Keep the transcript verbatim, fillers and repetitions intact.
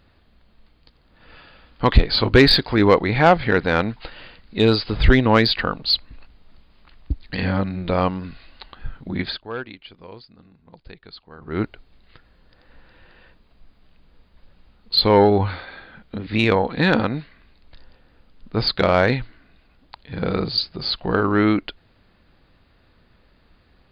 Okay, so basically what we have here then is the three noise terms. And um, we've squared each of those, and then we'll take a square root. So V O N, this guy, is the square root